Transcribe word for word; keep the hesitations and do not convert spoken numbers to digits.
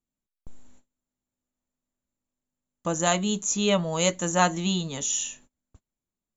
позови тему это задвинешь